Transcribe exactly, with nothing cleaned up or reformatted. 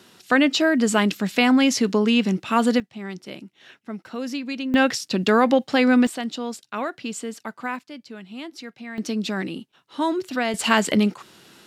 Furniture designed for families who believe in positive parenting. From cozy reading nooks to durable playroom essentials, our pieces are crafted to enhance your parenting journey. Home Threads has an incredible